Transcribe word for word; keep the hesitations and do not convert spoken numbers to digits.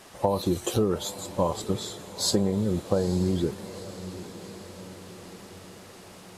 A party of tourists passed us, singing and playing music.